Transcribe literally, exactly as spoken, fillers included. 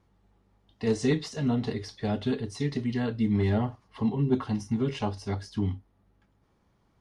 Der selbsternannte Experte erzählte wieder die mehr vom unbegrenzten Wirtschaftswachstum.